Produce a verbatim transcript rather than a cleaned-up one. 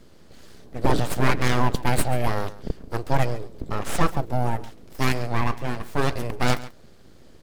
because it's right now, it's basically, uh, I'm putting a shuffleboard thing right up here in the front and the back